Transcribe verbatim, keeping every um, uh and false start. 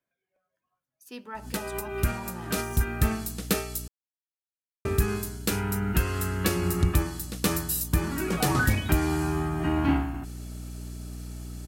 Zebra cats walking on ice.